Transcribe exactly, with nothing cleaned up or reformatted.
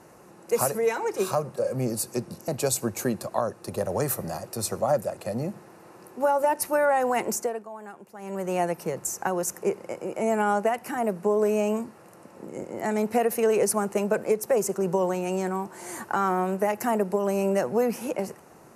It's how, reality. How, I mean, it's, it, you can't just retreat to art to get away from that, to survive that, can you? Well, that's where I went instead of going out and playing with the other kids. I was, it, it, you know, that kind of bullying. I mean, pedophilia is one thing, but it's basically bullying, you know. Um, that kind of bullying that we,